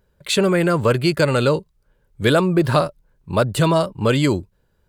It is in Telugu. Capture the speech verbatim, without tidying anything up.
విలక్షణమైన వర్గీకరణలో విలంబిథ, మధ్యమ మరియు